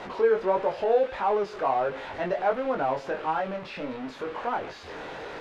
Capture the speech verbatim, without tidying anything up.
clear throughout the whole palace guard and to everyone else that I'm in chains for Christ.